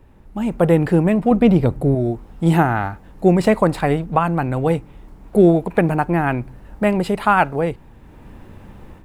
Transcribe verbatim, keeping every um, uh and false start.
ไม่ประเด็นคือแม่งพูดไม่ดีกับกูอีห่ากูไม่ใช่คนใช้บ้านมันนะเว้ยกูก็เป็นพนักงานแม่งไม่ใช่ทาสเว้ย